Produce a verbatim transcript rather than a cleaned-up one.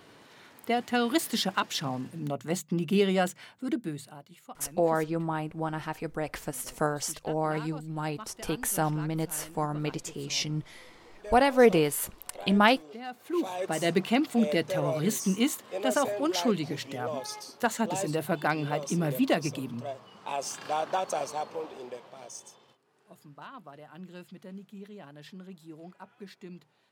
Der terroristische Abschaum im Nordwesten Nigerias würde bösartig vor allem... Or you might want to have your breakfast first, or you might take some minutes for meditation. Whatever it is. In my der Fluch bei der Bekämpfung der Terroristen ist, dass auch Unschuldige sterben. Das hat es in der Vergangenheit immer wieder gegeben. Offenbar war der Angriff mit der nigerianischen Regierung abgestimmt.